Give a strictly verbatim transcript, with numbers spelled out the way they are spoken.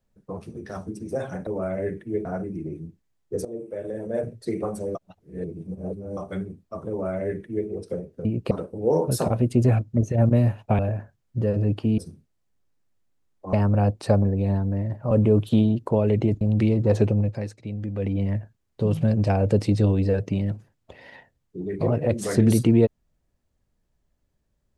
क्योंकि काफी चीजें हार्डवायर्ड ये आ भी दी गई हैं। जैसे कि पहले हमें थ्री पॉइंट सेवन अपन अपने वायर्ड ये कोर्स कनेक्ट ये क्या, कर वो और सब काफ़ी चीज़ें हटने से हमें फायदा है, जैसे कि और कैमरा अच्छा मिल गया है हमें, ऑडियो की क्वालिटी इतनी भी है, जैसे तुमने कहा स्क्रीन भी बड़ी है, तो उसमें ज़्यादातर चीज़ें हो ही जाती हैं, लेकिन और इन बड़े एक्सेसिबिलिटी भी